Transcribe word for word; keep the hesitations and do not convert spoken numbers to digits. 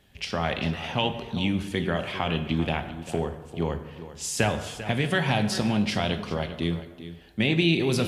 try and help you figure out how to do that for yourself. Have you ever had someone try to correct you? Maybe it was a